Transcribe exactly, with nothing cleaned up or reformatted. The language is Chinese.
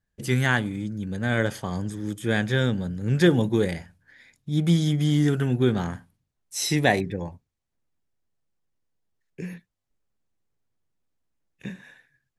惊讶于你们那儿的房租居然这么能这么贵，一逼一逼就这么贵吗？七百一周，